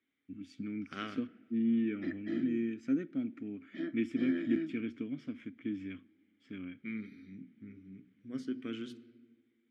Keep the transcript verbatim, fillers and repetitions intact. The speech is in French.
ou sinon une petite ah. sortie en randonnée, ça dépend. Pour... Mais c'est vrai que les petits restaurants, ça fait plaisir, c'est vrai. Mmh, mmh, mmh. Moi, c'est pas juste